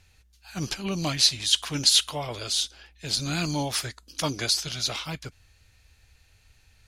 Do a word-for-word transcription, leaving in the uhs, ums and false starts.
Ampelomyces quisqualis is an anamorphic fungus that is a hyperparasitic.